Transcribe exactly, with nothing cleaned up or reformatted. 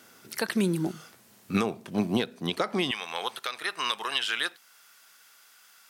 Как минимум. Ну, нет, не как минимум, а вот конкретно на бронежилет.